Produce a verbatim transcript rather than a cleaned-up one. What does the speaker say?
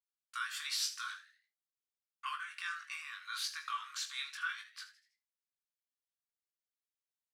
Deg frister. Har du ikke en eneste gang spilt høyt?